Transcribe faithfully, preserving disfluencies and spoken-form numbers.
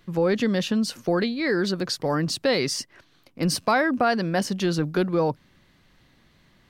Voyager mission's forty years of exploring space. Inspired by the messages of goodwill